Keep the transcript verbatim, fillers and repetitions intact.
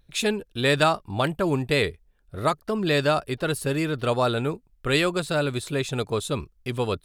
Infection లేదా మంట ఉంటే, రక్తం లేదా ఇతర శరీర ద్రవాలను ప్రయోగశాల విశ్లేషణ కోసం ఇవ్వవచ్చు.